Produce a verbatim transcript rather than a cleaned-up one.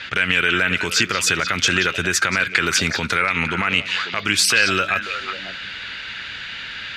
Premier ellenico Tsipras e la cancelliera tedesca Merkel si incontreranno domani a Bruxelles. A...